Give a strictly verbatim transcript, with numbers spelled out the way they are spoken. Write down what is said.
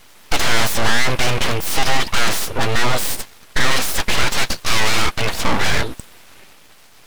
It has long been considered as the most aristocratic area in the world.